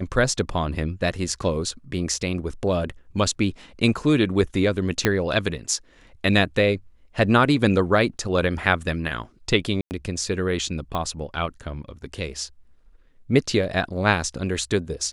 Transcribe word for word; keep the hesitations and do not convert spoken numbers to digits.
impressed upon him that his clothes, being stained with blood, must be included with the other material evidence, and that they had not even the right to let him have them now, taking into consideration the possible outcome of the case. Mitya at last understood this,